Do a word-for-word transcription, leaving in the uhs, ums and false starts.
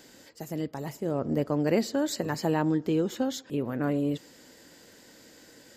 Se hace en el Palacio de Congresos, en la sala multiusos, y bueno, y